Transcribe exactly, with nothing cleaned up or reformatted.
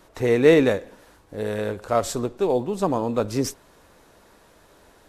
T L ile e, karşılıklı olduğu zaman onda cins